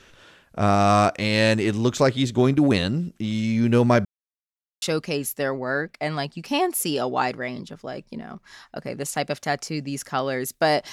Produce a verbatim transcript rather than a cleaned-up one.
uh, and it looks like he's going to win. You know, my showcase their work, and like you can see a wide range of like, you know, okay, this type of tattoo, these colors, but